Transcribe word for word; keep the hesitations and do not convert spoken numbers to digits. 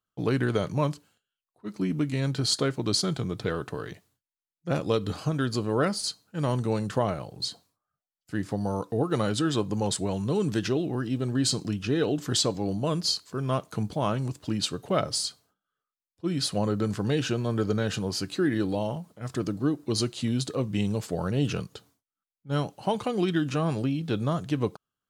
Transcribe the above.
later that month, quickly began to stifle dissent in the territory. That led to hundreds of arrests and ongoing trials. Three former organizers of the most well-known vigil were even recently jailed for several months for not complying with police requests. Police wanted information under the national security law after the group was accused of being a foreign agent. Now, Hong Kong leader John Lee did not give a